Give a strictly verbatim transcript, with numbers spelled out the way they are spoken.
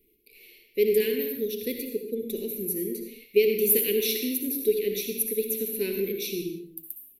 Wenn danach noch strittige Punkte offen sind, werden diese anschließend durch ein Schiedsgerichtsverfahren entschieden.